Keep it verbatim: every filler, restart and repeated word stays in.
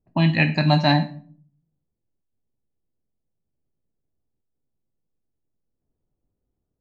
Point add करना चाहें।